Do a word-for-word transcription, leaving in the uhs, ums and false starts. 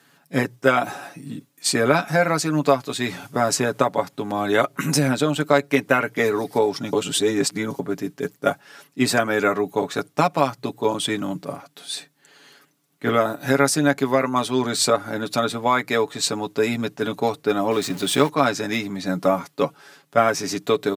että siellä Herra sinun tahtosi pääsee tapahtumaan ja sehän se on se kaikkein tärkein rukous, niin kuin Jeesus ei edes niin opetit, että Isä meidän rukoukset, tapahtukoon sinun tahtosi. Kyllä Herra sinäkin varmaan suurissa, en nyt sanoisi vaikeuksissa, mutta ihmettelyn kohteena olisit, jos jokaisen ihmisen tahto pääsisi toteutumaan.